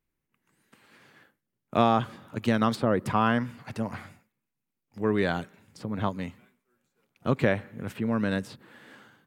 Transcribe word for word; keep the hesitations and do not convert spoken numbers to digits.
Uh, again, I'm sorry, time. I don't, where are we at? Someone help me. Okay, got a few more minutes.